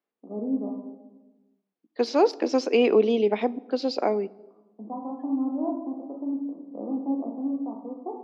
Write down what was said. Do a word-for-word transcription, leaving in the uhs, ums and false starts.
غريبة. قصص؟ قصص إيه قولي لي، باحب القصص أوي. أنتِ عارفة مرّة كنت كنت تقريبًا سنة ألفين وتسعتاشر